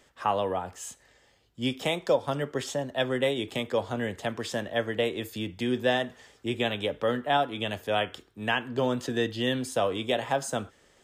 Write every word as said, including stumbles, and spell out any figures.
Hollow Rocks. You can't go one hundred percent every day. You can't go one hundred ten percent every day. If you do that, you're going to get burnt out. You're going to feel like not going to the gym. So you got to have some